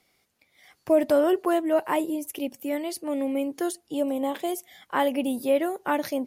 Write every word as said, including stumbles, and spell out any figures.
Por todo el pueblo hay inscripciones, monumentos y homenajes al guerrillero argentino.